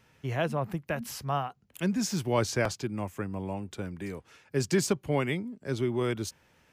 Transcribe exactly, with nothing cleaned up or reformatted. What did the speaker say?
he has. I think that's smart. And this is why South didn't offer him a long-term deal. As disappointing as we were to